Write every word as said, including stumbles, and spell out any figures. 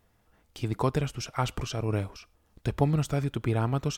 και ειδικότερα στους άσπρους αρουραίους. Το επόμενο στάδιο του πειράματος